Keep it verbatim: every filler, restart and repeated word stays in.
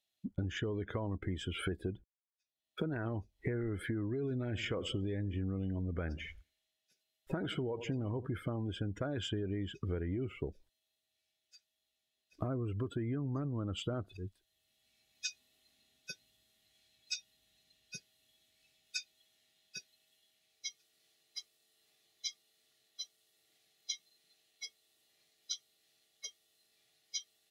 and show the corner pieces fitted. For now, here are a few really nice shots of the engine running on the bench. Thanks for watching. I hope you found this entire series very useful. I was but a young man when I started it.